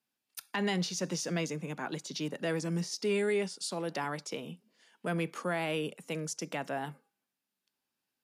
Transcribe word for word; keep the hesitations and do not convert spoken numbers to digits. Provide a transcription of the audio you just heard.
And then she said this amazing thing about liturgy, that there is a mysterious solidarity when we pray things together